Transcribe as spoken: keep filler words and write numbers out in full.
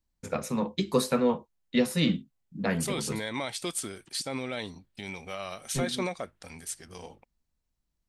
ですか？そのいっこ下の安いラインってことですか？そうですね。まあ一つ下のラインっていうのが最初うん。なかったんですけど、